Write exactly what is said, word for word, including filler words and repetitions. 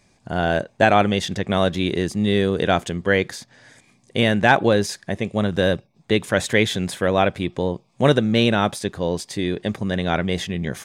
Uh, that automation technology is new. It often breaks. And that was, I think, one of the big frustrations for a lot of people. One of the main obstacles to implementing automation in your